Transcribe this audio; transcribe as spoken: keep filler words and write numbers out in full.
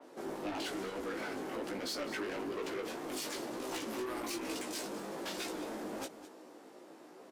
turn it over and open this up to we have a little bit of